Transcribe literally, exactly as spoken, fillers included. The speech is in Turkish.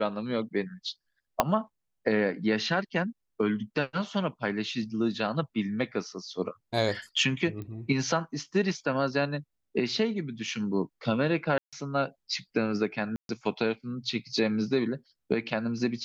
hiçbir anlamı yok benim için. Ama e, yaşarken öldükten sonra paylaşılacağını bilmek asıl sorun. Evet. Çünkü Hı hı. insan ister istemez yani e, şey gibi düşün bu. Kamera karşısına çıktığımızda kendimizi fotoğrafını çekeceğimizde bile böyle kendimize bir